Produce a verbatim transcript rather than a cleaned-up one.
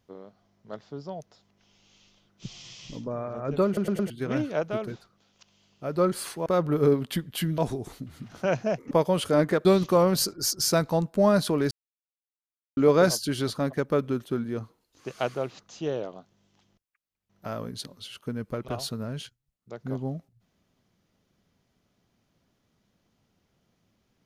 euh, malfaisante. Oh bah, Adolphe, je dirais. Oui, Adolphe. Adolphe, capable, euh, tu, tu... Oh. Par contre, je serais incapable. Donne quand même cinquante points sur les... Le reste, je serais incapable de te le dire. C'est Adolphe Thiers. Ah oui, je connais pas le non. personnage. D'accord. Mais bon.